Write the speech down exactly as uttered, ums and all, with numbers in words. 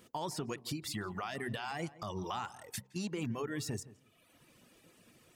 Also what keeps your ride or die alive. eBay Motors has...